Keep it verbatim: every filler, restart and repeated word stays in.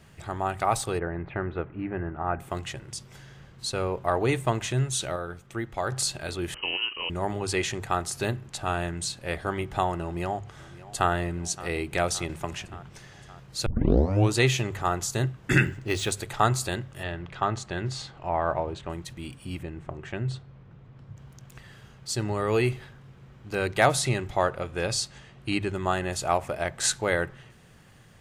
harmonic oscillator in terms of even and odd functions. So our wave functions are three parts, as we've shown. Normalization constant times a Hermite polynomial times a Gaussian function. So normalization constant is just a constant, and constants are always going to be even functions. Similarly, the Gaussian part of this, e to the minus alpha x squared,